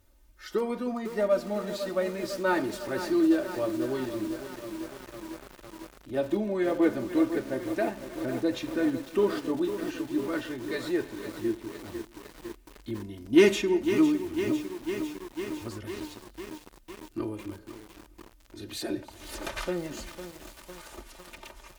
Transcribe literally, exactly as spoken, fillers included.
Что вы думаете о возможности войны с нами? Спросил я у одного из них. Я думаю об этом только тогда, когда читаю то, что вы пишете в ваших газетах, ответил он. И мне нечего было возразить. Ну вот мы записали? Конечно.